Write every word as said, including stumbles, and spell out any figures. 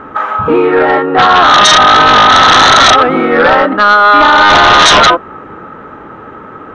Here and now, here and now.